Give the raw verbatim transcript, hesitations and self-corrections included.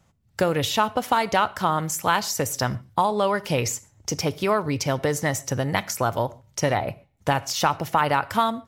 Go to shopify.com slash system, all lowercase, to take your retail business to the next level today. That's shopify.com